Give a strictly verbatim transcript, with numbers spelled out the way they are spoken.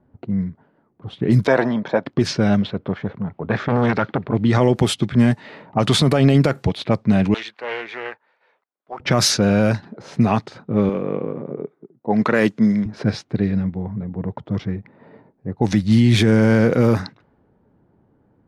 tím prostě interním předpisem se to všechno jako definuje, tak to probíhalo postupně, ale to snad tady není tak podstatné. Důležité je, že po čase snad e, konkrétní sestry nebo, nebo doktoři jako vidí, že e,